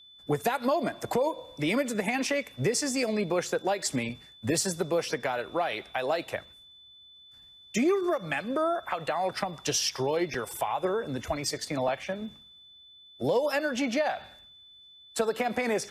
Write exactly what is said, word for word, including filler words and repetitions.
With that moment, the quote, the image of the handshake, this is the only Bush that likes me. This is the Bush that got it right. I like him. Do you remember how Donald Trump destroyed your father in the twenty sixteen election? Low energy jab. So the campaign is,